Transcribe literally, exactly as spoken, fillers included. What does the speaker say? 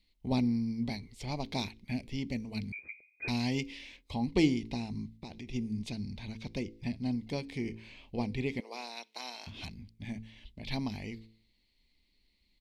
วันแบ่งสภาพอากาศนะฮะที่เป็นวันท้ายของปีตามปฏิทินจันทรคตินะนั่นก็คือวันที่เรียกกันว่าต้าหันนะฮะถ้าหมาย